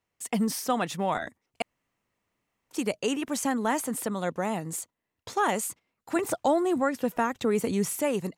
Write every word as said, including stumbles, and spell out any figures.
and so much more. fifty to eighty percent less than similar brands. Plus, Quince only works with factories that use safe and